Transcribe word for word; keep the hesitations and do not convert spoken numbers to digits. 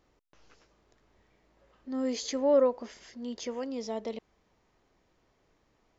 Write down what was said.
ну из чего уроков ничего не задали